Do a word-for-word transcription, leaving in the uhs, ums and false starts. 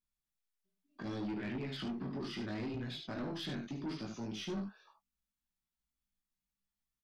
Cada llibreria sol proporcionar eines per a un cert tipus de funció